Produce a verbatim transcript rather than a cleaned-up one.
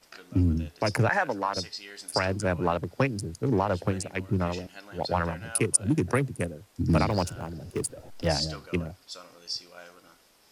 Like, because I have a lot of friends, I have a lot of acquaintances. There's a lot of acquaintances I do not want, want around my kids. Like, we could drink together, mm-hmm. but I don't want you around my kids, though. Yeah, yeah. You know. So I don't really see why I would not.